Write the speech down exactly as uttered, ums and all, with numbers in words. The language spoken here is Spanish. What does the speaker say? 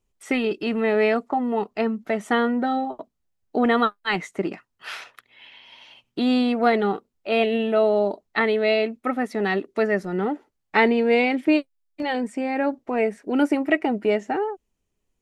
Sí, y me veo como empezando una ma- maestría. Y bueno, en lo, a nivel profesional, pues eso, ¿no? A nivel fi- financiero, pues uno siempre que empieza